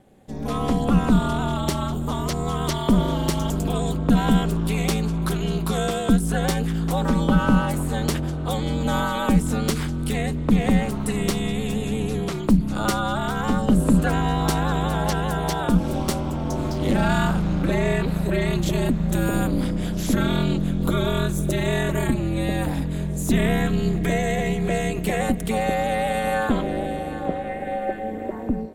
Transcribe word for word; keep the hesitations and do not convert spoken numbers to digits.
Сенбеймен кеткен